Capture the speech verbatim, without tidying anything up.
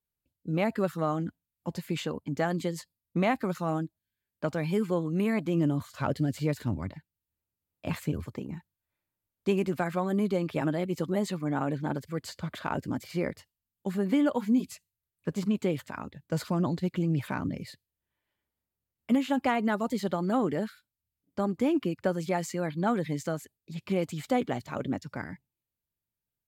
merken we gewoon, artificial intelligence, merken we gewoon dat er heel veel meer dingen nog geautomatiseerd gaan worden. Echt heel veel dingen. Dingen waarvan we nu denken, ja, maar daar heb je toch mensen voor nodig? Nou, dat wordt straks geautomatiseerd. Of we willen of niet. Dat is niet tegen te houden. Dat is gewoon een ontwikkeling die gaande is. En als je dan kijkt naar wat is er dan nodig, dan denk ik dat het juist heel erg nodig is dat je creativiteit blijft houden met elkaar.